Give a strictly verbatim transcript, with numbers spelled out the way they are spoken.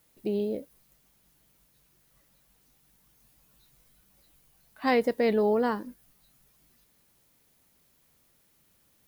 นี้ใครจะไปรู้ล่ะ